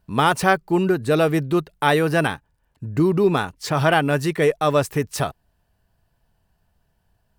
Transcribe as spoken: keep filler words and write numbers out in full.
माछाकुण्ड जलविद्युत आयोजना डुडुमा छहरा नजिकै अवस्थित छ।